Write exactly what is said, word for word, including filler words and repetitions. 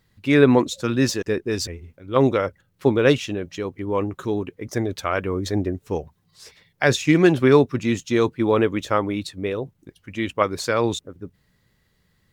Gila monster lizard, there's a, a longer formulation of G L P one called exenatide or exendin four. As humans, we all produce G L P one every time we eat a meal. It's produced by the cells of the